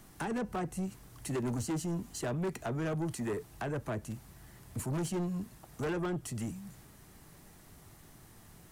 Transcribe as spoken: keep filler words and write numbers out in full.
Either party to the negotiation shall make available to the other party information relevant to the